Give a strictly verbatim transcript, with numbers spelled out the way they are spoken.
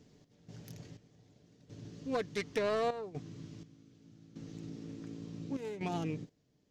Wadidaw. Wih, man.